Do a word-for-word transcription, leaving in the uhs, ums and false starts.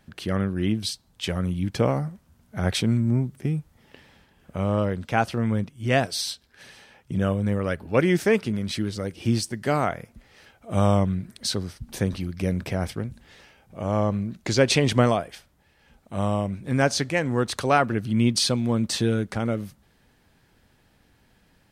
Keanu Reeves, Johnny Utah action movie. Uh, and Catherine went, yes. You know, and they were like, what are you thinking? And she was like, he's the guy. Um, so thank you again, Catherine. Um, 'cause that changed my life. Um, and that's, again, where it's collaborative. You need someone to kind of